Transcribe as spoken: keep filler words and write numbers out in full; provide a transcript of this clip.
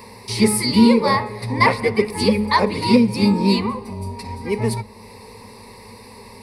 Счастливо наш детектив объединим. Не без...